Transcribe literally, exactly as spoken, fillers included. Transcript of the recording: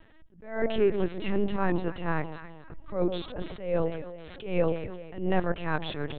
The barricade was ten times attacked, approached, assailed, scaled, and never captured.